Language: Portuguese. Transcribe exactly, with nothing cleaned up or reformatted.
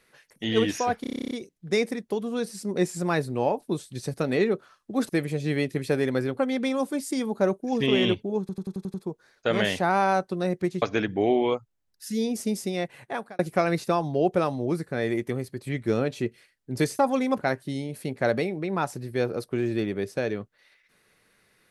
Eu vou te Isso. falar que, dentre todos esses, esses mais novos de sertanejo, o Gustavo teve chance de ver a entrevista dele, mas ele, pra mim é bem inofensivo, cara. Eu curto ele, eu Sim, curto. tu, tu, tu, tu, tu. Não é também. chato, não é A voz repetitivo. dele boa. Sim, sim, sim. É, é um cara que claramente tem um amor pela música, né? Ele, ele tem um respeito gigante. Não sei se Tavo Lima, cara, que, enfim, cara, é bem, bem massa de ver as, as coisas dele, velho, sério.